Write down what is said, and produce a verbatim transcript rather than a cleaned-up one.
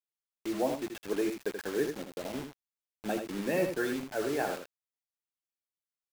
he wanted to release the Charisma song, making their dream a reality.